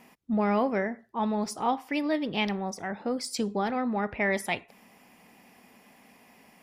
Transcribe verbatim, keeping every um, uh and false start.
Moreover, almost all free-living animals are host to one or more parasites.